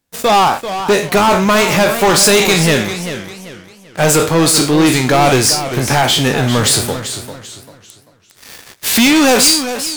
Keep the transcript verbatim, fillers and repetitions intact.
thought that God might have forsaken him, as opposed to believing God is compassionate and merciful. Few have